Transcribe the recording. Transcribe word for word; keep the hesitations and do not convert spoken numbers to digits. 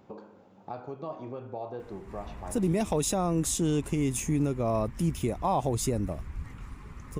这里面好像是可以去那个地铁二号线的。这